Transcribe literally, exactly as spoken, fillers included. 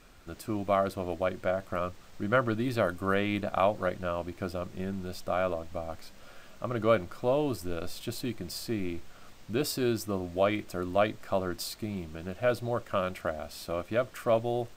The toolbars will have a white background. Remember, these are grayed out right now because I'm in this dialog box. I'm going to go ahead and close this just so you can see. This is the white or light colored scheme, and it has more contrast. So if you have trouble